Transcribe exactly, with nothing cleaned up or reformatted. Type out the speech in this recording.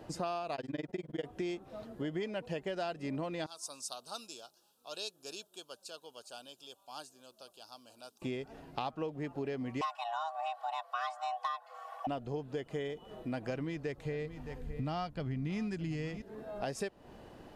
राजनीतिक व्यक्ति, विभिन्न ठेकेदार जिन्होंने यहाँ संसाधन दिया और एक गरीब के बच्चा को बचाने के लिए पाँच दिनों तक यहाँ मेहनत किए। आप लोग भी, पूरे मीडिया के लोग भी पूरे पाँच दिन तक ना धूप देखे, ना गर्मी देखे, ना कभी नींद लिए। ऐसे